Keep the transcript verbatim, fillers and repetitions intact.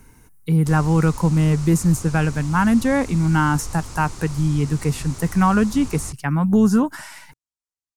e lavoro come Business Development Manager in una startup di Education Technology che si chiama Busuu.